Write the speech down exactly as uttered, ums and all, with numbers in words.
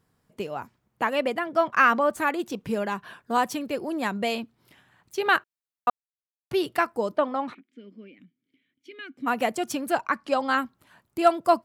对啊，大家袂当讲啊，无差你一票啦，赖清德阮也买。即马比甲国党拢合作伙啊，即马看起来足清楚阿强啊，中国